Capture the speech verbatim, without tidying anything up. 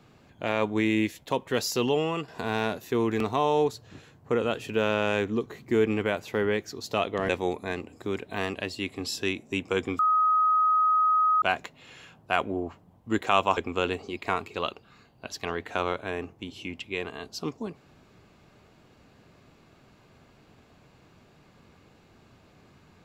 Uh, we've top dressed the lawn, uh, filled in the holes, put it, that should uh, look good in about three weeks. It will start growing level and good, and as you can see the bougainvillea back, that will recover. Bougainvillea, you can't kill it. That's going to recover and be huge again at some point.